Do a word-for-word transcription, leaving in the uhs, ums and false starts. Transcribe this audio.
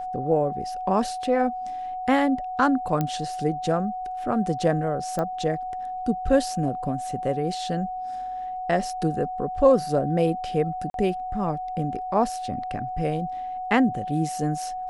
the war with Austria, and unconsciously jumped from the general subject to personal consideration as to the proposal made him to take part in the Austrian campaign and the reasons